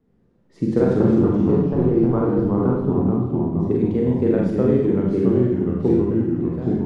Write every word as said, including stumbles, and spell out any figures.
Si tratta di una scelta che riguarda soltanto uno, se ritiene che la storia di una chiesa debba essere pubblicata.